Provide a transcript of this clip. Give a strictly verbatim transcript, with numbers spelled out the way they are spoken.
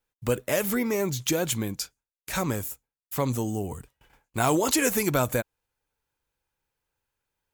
but every man's judgment cometh from the Lord. Now I want you to think about that.